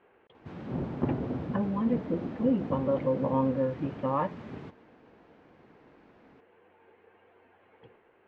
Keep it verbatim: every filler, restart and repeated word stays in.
I wanted to sleep a little longer, he thought.